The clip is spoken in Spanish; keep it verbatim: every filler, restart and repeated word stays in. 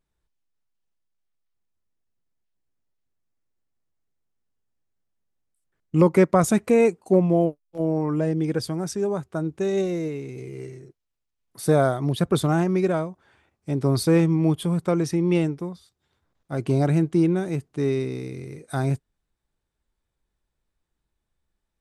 Lo que pasa es que como la inmigración ha sido bastante, o sea, muchas personas han emigrado, entonces muchos establecimientos aquí en Argentina este, han